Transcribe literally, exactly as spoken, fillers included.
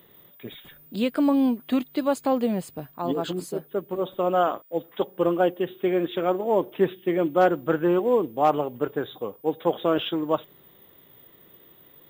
эки миң төрттө башталды эмеспи алгачкысы? Просто ана улуттук бирыңгай тест деген чыгарды го. Ол тест деген баары бирдей го, баардыгы бир тест го. Ол токсонунчу жылы башталды.